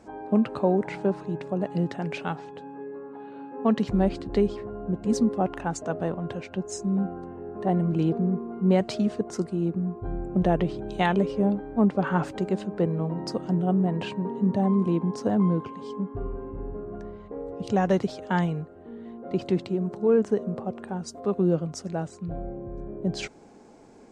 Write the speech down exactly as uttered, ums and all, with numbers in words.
und Coach für friedvolle Elternschaft. Und ich möchte dich mit diesem Podcast dabei unterstützen, deinem Leben mehr Tiefe zu geben und dadurch ehrliche und wahrhaftige Verbindungen zu anderen Menschen in deinem Leben zu ermöglichen. Ich lade dich ein, dich durch die Impulse im Podcast berühren zu lassen, ins